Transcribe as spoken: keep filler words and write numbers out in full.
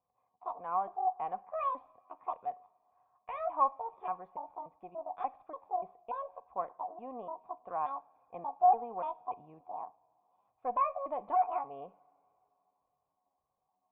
talk knowledge, and of course, appointments. I hope these conversations give you the expertise and support you need to thrive in the daily work that you do. For those of you that don't know me,